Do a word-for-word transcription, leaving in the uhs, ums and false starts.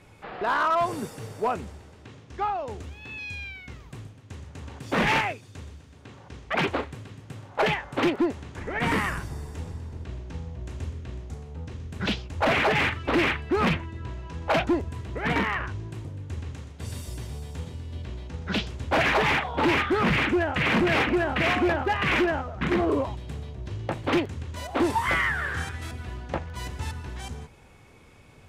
Round one. Go! Hey!